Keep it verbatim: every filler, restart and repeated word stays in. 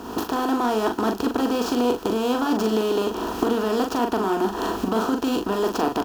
സംസ്ഥാനമായ മധ്യപ്രദേശിലെ രേവ ജില്ലയിലെ ഒരു വെള്ളച്ചാട്ടമാണ് ബഹുതി വെള്ളച്ചാട്ടം.